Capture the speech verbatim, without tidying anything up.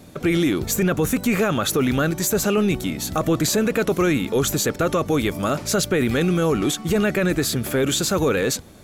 Απριλίου στην αποθήκη Γ στο λιμάνι της Θεσσαλονίκης. Από τις έντεκα το πρωί ως τις επτά το απόγευμα σας περιμένουμε όλους για να κάνετε συμφέρουσες αγορές